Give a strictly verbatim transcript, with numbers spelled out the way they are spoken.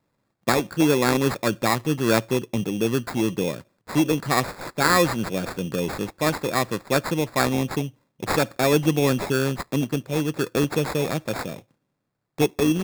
Bite Clear liners are doctor-directed and delivered to your door. Treatment costs thousands less than braces, plus they offer flexible financing, accept eligible insurance, and you can pay with your H S A F S A. Get eighty